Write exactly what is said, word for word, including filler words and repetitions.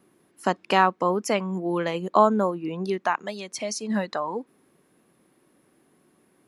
佛教保證護理安老院要搭乜嘢車先去到？